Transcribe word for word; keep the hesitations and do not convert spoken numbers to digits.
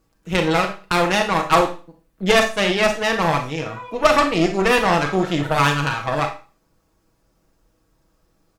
เห็นแล้วเอาแน่นอนเอา yes say yes แน่นอนงี้เหรอกูว่าเขาหนีกูแน่นอนแต่กูขี่ควายมาหาเขาอะ